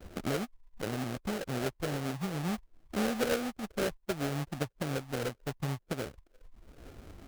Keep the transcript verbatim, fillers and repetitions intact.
Me, then my partner returned home, and we were able to cross the room to the sideboard to consider it.